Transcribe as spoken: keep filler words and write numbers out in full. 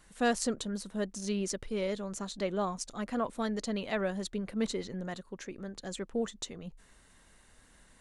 First symptoms of her disease appeared on Saturday last. I cannot find that any error has been committed in the medical treatment as reported to me.